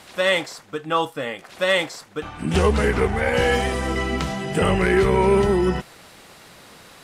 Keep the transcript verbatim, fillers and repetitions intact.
Thanks, but no thanks. Thanks, but... Dummy, dummy, dummy, oh.